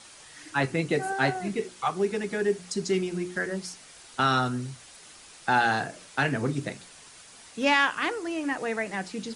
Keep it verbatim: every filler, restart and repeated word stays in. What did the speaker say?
I think it's I think it's probably going to go to, to Jamie Lee Curtis. Um, uh, I don't know. What do you think? Yeah, I'm leaning that way right now too, just